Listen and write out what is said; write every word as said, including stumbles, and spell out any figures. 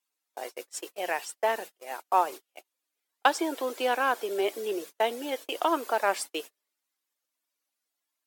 eräs tärkeä aihe. Asiantuntijaraatimme nimittäin mietti ankarasti